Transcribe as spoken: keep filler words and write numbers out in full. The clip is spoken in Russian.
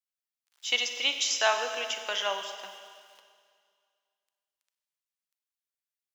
Через три часа выключи, пожалуйста.